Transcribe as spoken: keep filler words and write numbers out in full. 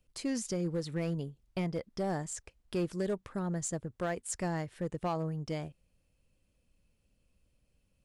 Tuesday was rainy, and at dusk gave little promise of a bright sky for the following day.